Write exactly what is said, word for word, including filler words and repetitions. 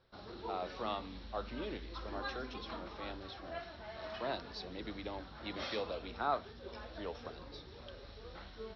uh, from our communities, from our churches, from our families, from our friends, or maybe we don't even feel that we have real friends.